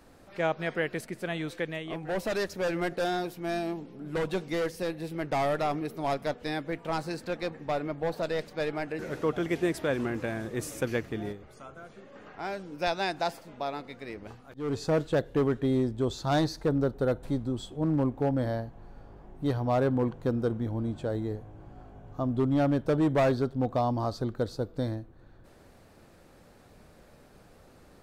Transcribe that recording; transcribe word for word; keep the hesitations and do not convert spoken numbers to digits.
क्या आपने अप्रेटिस किस तरह यूज़ करना है? ये बहुत सारे एक्सपेरिमेंट हैं, उसमें लॉजिक गेट्स है जिसमें डायोड हम इस्तेमाल करते हैं, फिर ट्रांजिस्टर के बारे में बहुत सारे एक्सपेरिमेंट हैं। टोटल कितने एक्सपेरिमेंट हैं इस सब्जेक्ट के लिए? ज़्यादा है, दस बारह के करीब है। जो रिसर्च एक्टिविटीज़ जो साइंस के अंदर तरक्की उन मुल्कों में है, ये हमारे मुल्क के अंदर भी होनी चाहिए। हम दुनिया में तभी बाइज़्ज़त मुकाम हासिल कर सकते हैं